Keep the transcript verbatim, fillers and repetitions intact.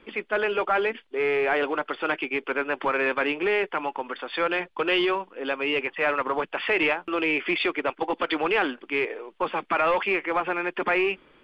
que se instalen locales. Eh, hay algunas personas que, que pretenden poner el bar inglés, estamos en conversaciones con ellos, en la medida que sea una propuesta seria, un edificio que tampoco es patrimonial, porque cosas paradójicas que pasan en este país.